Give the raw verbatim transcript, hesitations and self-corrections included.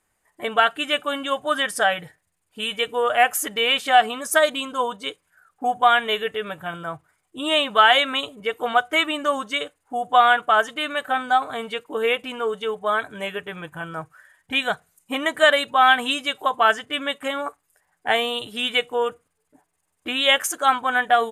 ऐं बाक़ी जेको इन जो ऑपोज़िट साइड ही जेको एक्स डैश आहे हिन साइड ईंदो हुजे हू पाण नेगेटिव में खणंदा ईअं ई वाए में जेको मथे बि ईंदो हुजे हू पाण पॉजिटिव में खणंदा ऐं जेको हेठि ईंदो हुजे हू पाण नेगेटिव में खणंदा ठीकु आहे हिन करे ई पाण ही जेको आहे पॉजिटिव में खयूं ऐं ही जेको टी एक्स कंपोनेंट आहे